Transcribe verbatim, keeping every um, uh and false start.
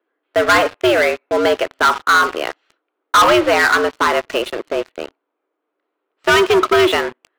The right theory will make itself obvious. Always err on the side of patient safety. So in conclusion,